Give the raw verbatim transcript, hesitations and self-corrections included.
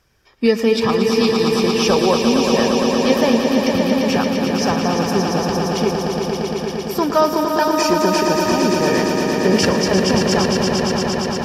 岳飞长期以其手握兵权，也在一定程度上影响到了自己的统治。宋高宗当时就是个参与的人，为首先的战将。